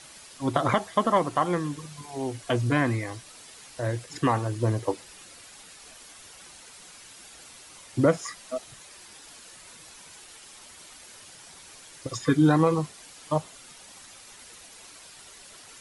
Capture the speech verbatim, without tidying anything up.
وخدت فترة بتعلم برضه أسباني يعني. آه، تسمع عن الأسباني طبعا. بس بس للأمانة.